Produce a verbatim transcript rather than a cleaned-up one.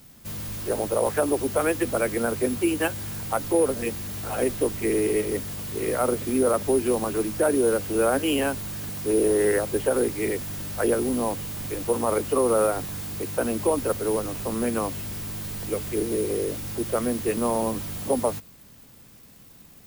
Estamos trabajando justamente para que en Argentina, acorde a esto que eh, ha recibido el apoyo mayoritario de la ciudadanía, eh, a pesar de que hay algunos que en forma retrógrada están en contra, pero bueno, son menos los que eh, justamente no comparten.